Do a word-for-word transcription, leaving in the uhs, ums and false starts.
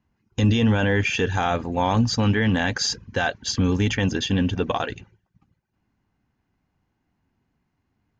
Indian runners should have long, slender necks that smoothly transition into the body.